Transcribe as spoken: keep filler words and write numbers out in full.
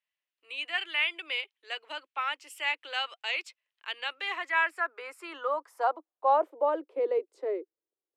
नीदरलैंडमे लगभग पाँच सए क्लब अछि आ नब्बे हजार सँ बेसी लोक सब कॉर्फबॉल खेलैत छै।